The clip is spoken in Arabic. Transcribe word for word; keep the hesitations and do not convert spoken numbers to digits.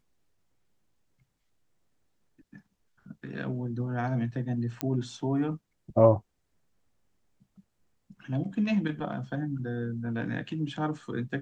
أول دول العالم إنتاجا لفول الصويا. اه. احنا ممكن نهبط بقى، فاهم؟ ده, ده, ده أكيد مش عارف إنتاج